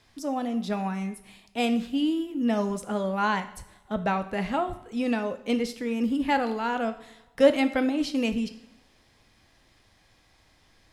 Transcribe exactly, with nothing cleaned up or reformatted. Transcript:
comes on and joins, and he knows a lot about the health, you know, industry, and he had a lot of good information that he